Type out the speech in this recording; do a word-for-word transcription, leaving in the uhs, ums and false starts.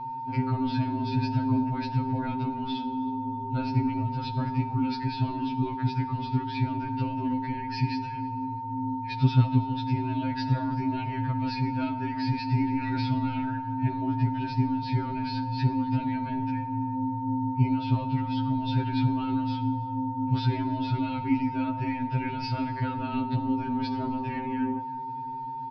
que conocemos está compuesta por átomos, las diminutas partículas que son los bloques de construcción de todo lo que existe. Estos átomos tienen la extraordinaria capacidad de existir y resonar en múltiples dimensiones simultáneamente. Y nosotros, como seres humanos, poseemos la habilidad de entrelazar cada átomo de nuestra materia.